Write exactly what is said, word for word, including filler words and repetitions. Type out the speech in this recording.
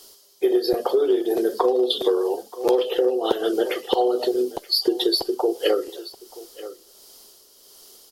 It is included in the Goldsboro, North Carolina Metropolitan Statistical Area.